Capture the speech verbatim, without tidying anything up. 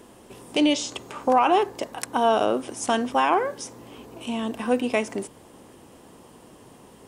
finished product of sunflowers, and I hope you guys can see.